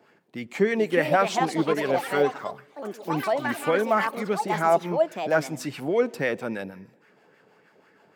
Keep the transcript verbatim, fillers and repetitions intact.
Die Könige herrschen über ihre Völker und die Vollmacht über sie haben, lassen sich Wohltäter nennen.